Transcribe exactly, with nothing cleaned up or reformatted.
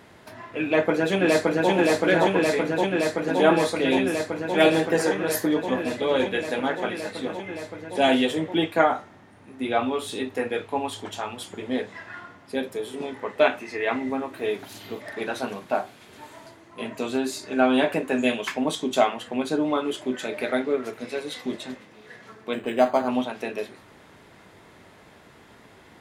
La actualización de la actualización de la actualización de la actualización de la actualización, digamos que realmente es un estudio profundo del tema de ecualización. O sea, y eso implica, digamos, entender cómo escuchamos primero, ¿cierto? Eso es muy importante y sería muy bueno que lo pudieras anotar. Entonces, en la medida que entendemos cómo escuchamos, cómo el ser humano escucha y qué rango de frecuencias escucha, pues entonces ya pasamos a entender